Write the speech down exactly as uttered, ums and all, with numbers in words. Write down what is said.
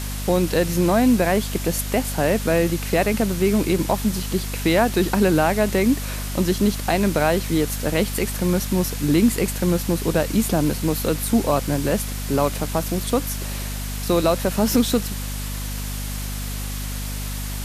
Und äh, diesen neuen Bereich gibt es deshalb, weil die Querdenkerbewegung eben offensichtlich quer durch alle Lager denkt und sich nicht einem Bereich wie jetzt Rechtsextremismus, Linksextremismus oder Islamismus äh, zuordnen lässt, laut Verfassungsschutz. So, laut Verfassungsschutz